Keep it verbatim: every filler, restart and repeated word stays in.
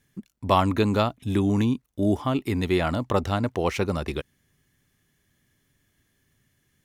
ബാൺഗംഗ, ലൂണി, ഊഹാൽ എന്നിവയാണ് പ്രധാന പോഷകനദികൾ.